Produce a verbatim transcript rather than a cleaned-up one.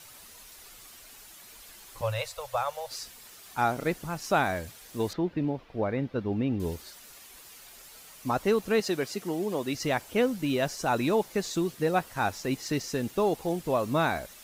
Con esto vamos a repasar los últimos cuarenta domingos. Mateo trece, versículo uno dice: Aquel día salió Jesús de la casa y se sentó junto al mar.